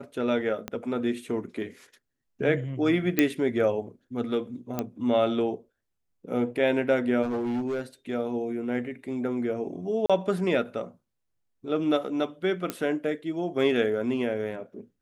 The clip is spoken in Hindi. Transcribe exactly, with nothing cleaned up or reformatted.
चला गया अपना देश छोड़ के, चाहे हम्म कोई हम्म भी देश में गया हो, मतलब आप मान लो अ, कनाडा गया हो, यूएस गया हो, यूनाइटेड किंगडम गया हो, वो वापस नहीं आता। मतलब नब्बे परसेंट है कि वो वहीं रहेगा, नहीं आएगा यहाँ पे।